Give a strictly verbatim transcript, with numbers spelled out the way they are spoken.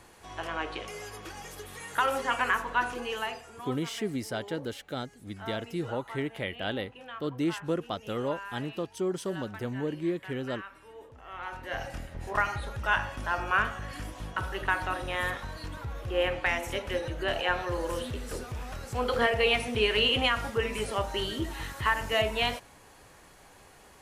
tenang aja. Kalau misalkan aku kasih nilai एकुणीसशे वीसच्या दशकांत विद्यार्थी हो खेळ खेळटाले तो देशभर पातळ्ळो आनी तो चडसो मध्यमवर्गीय खेळ जालो. kurang suka sama aplikatornya dia yang pendek dan juga yang lurus itu. Untuk harganya sendiri ini aku beli di Shopee, harganya